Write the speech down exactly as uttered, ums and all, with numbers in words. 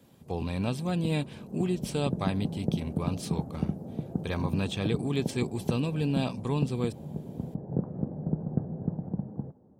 Полное название – улица памяти Ким Гвансока. Прямо в начале улицы установлена бронзовая